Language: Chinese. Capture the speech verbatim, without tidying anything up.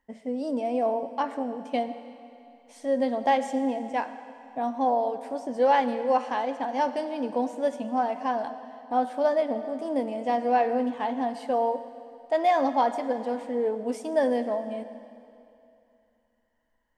是一年有二十五天，是那种带薪年假。然后除此之外，你如果还想要根据你公司的情况来看了，然后除了那种固定的年假之外，如果你还想休，但那样的话基本就是无薪的那种年。